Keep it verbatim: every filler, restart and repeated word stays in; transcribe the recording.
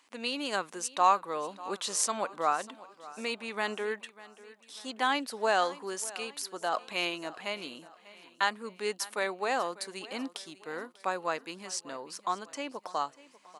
The meaning of this doggerel, which is somewhat broad, may be rendered, "He dines well who escapes without paying a penny, and who bids farewell to the innkeeper by wiping his nose on the tablecloth."